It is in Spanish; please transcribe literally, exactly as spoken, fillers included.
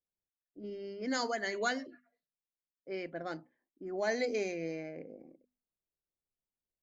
Y no, bueno, igual, eh, perdón, igual eh,